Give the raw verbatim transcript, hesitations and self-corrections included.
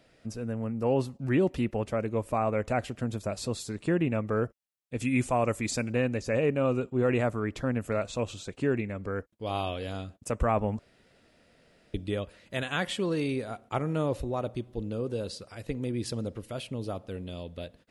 And then when those real people try to go file their tax returns with that Social Security number, if you, you file it or if you send it in, they say, hey, no, that we already have a return in for that Social Security number. Wow, yeah. It's a problem. Big deal. And actually, I don't know if a lot of people know this. I think maybe some of the professionals out there know, but